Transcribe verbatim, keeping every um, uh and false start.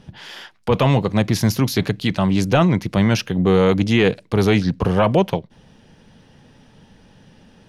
По тому, как написана инструкция, какие там есть данные, ты поймешь, как бы, где производитель проработал,